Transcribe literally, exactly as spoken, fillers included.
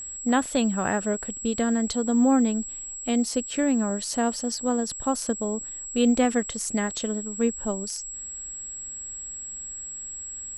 Nothing, however, could be done until the morning, and securing ourselves as well as possible, we endeavored to snatch a little repose.